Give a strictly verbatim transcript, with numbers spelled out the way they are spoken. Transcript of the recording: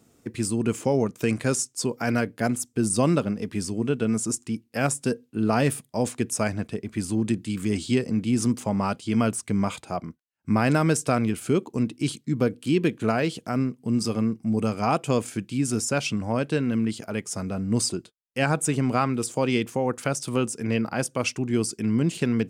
Episode Forward Thinkers zu einer ganz besonderen Episode, denn es ist die erste live aufgezeichnete Episode, die wir hier in diesem Format jemals gemacht haben. Mein Name ist Daniel Fürk und ich übergebe gleich an unseren Moderator für diese Session heute, nämlich Alexander Nusselt. Er hat sich im Rahmen des achtundvierzig Forward Festivals in den Eisbach Studios in München mit